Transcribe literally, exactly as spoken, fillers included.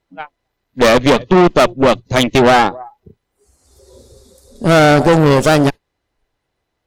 để việc tu tập được thành tựu ạ. À, cái người ta